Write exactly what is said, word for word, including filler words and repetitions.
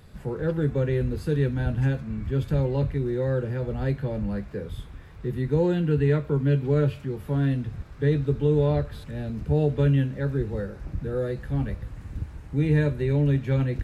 for everybody in the city of Manhattan just how lucky we are to have an icon like this. If you go into the upper Midwest, you'll find Babe the Blue Ox and Paul Bunyan everywhere. They're iconic. We have the only Johnny